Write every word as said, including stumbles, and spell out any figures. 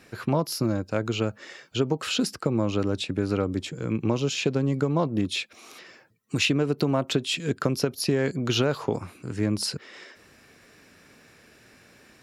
mocny, tak, że, że Bóg wszystko może dla ciebie zrobić. Możesz się do Niego modlić. Musimy wytłumaczyć koncepcję grzechu, więc